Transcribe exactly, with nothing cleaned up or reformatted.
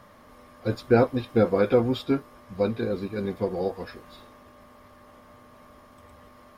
Als Bert nicht mehr weiter wusste, wandte er sich an den Verbraucherschutz.